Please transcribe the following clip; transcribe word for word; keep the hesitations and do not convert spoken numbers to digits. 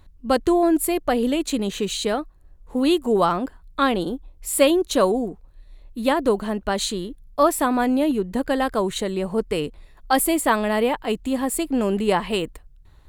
बतुओंचे पहिले चिनी शिष्य हुइगुआंग आणि सेंगचौऊ या दोघांपाशी असामान्य युद्धकलाकौशल्य होते असे सांगणाऱ्या ऐतिहासिक नोंदी आहेत.